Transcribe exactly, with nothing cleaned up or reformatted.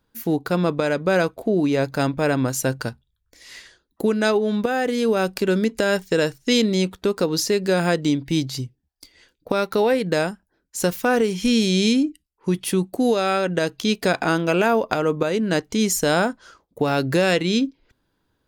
kama barabara kuu ya Kampala-Masaka. Kuna umbali wa kilomita thelathini kutoka Busega hadi Mpigi. Kwa kawaida, safari hii huchukua dakika angalau arobaini na tisa kwa gari